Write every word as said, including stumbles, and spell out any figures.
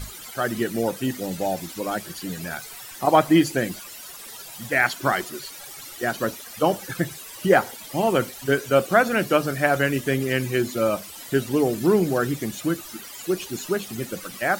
try to get more people involved is what I can see in that. How about these things? Gas prices. Gas prices. Don't, yeah. Oh, the, the, the president doesn't have anything in his uh, his little room where he can switch switch the switch to get the gas